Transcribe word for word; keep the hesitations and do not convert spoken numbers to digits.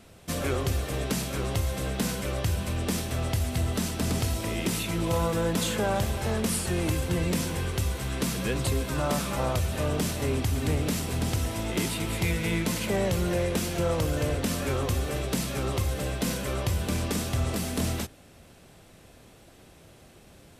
If you wanna try and save me, then take my heart and hate me. If you feel you can't let go, let go, let go, let go.